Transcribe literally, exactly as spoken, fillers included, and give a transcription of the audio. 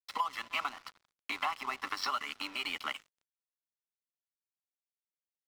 Explosion imminent. Evacuate the facility immediately.